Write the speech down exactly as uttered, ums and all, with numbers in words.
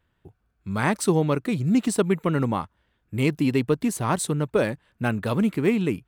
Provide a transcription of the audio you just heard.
Maths ஹோம்வொர்க்க இன்னிக்கு submit பண்ணணுமா? நேத்து இதைப் பத்தி சார் சொன்னப்ப நான் கவனிக்கவே இல்லை.